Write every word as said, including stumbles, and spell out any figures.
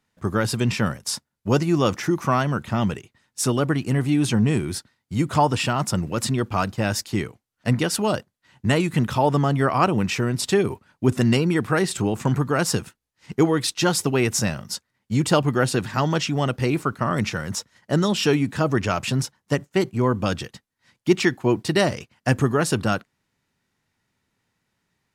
Progressive Insurance. Whether you love true crime or comedy, celebrity interviews or news, you call the shots on what's in your podcast queue. And guess what? Now you can call them on your auto insurance too with the Name Your Price tool from Progressive. It works just the way it sounds. You tell Progressive how much you want to pay for car insurance, and they'll show you coverage options that fit your budget. Get your quote today at progressive dot com.